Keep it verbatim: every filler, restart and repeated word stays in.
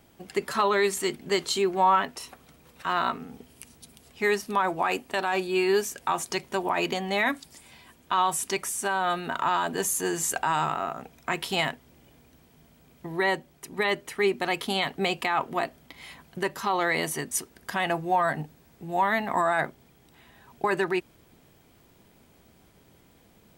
the colors that, that you want. Um, here's my white that I use. I'll stick the white in there. I'll stick some, uh, this is, uh, I can't, red, red three, but I can't make out what the color is. It's kind of worn, worn or, or the re